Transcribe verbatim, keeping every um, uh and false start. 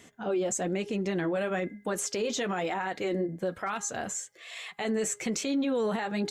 Oh yes, I'm making dinner. What am I, what stage am I at in the process? And this continual having